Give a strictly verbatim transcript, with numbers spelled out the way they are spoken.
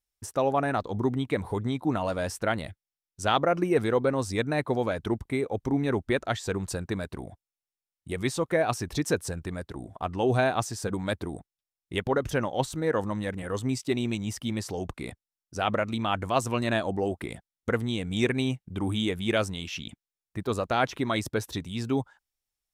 instalované nad obrubníkem chodníku na levé straně. Zábradlí je vyrobeno z jedné kovové trubky o průměru pět až sedm centimetrů. Je vysoké asi třicet centimetrů a dlouhé asi sedm metrů. Je podepřeno osmi rovnoměrně rozmístěnými nízkými sloupky. Zábradlí má dva zvlněné oblouky. První je mírný, druhý je výraznější. Tyto zatáčky mají zpestřit jízdu